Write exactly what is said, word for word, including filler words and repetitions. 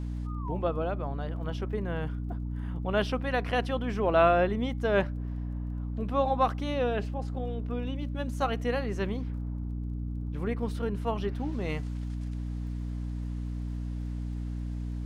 Bon bah voilà, bah on a, on a chopé une... on a chopé la créature du jour là, limite euh, on peut rembarquer, euh, je pense qu'on peut limite même s'arrêter là les amis. Je voulais construire une forge et tout mais...